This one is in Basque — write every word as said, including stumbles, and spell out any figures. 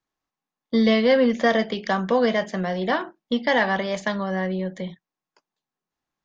Legebiltzarretik kanpo geratzen badira, ikaragarria izango da diote.